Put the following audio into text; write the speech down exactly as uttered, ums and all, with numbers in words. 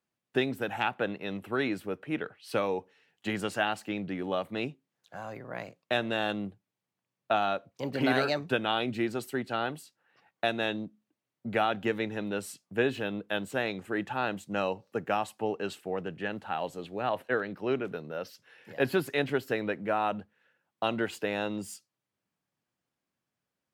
things that happen in threes with Peter. So Jesus asking, do you love me? Oh, you're right. And then uh, and Peter denying, him. denying Jesus three times. And then God giving him this vision and saying three times, no, the gospel is for the Gentiles as well. They're included in this. Yeah. It's just interesting that God understands